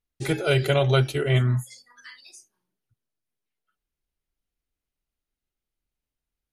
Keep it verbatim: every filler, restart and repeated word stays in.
I cannot let you in.